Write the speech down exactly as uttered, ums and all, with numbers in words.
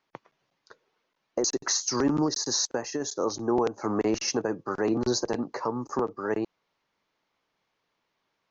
It's extremely suspicious there's no information about brains that didn't come from a brain.